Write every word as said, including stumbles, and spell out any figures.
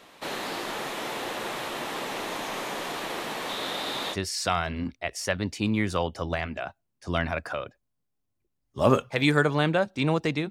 his son at seventeen years old to Lambda to learn how to code. Love it. Have you heard of Lambda? Do you know what they do?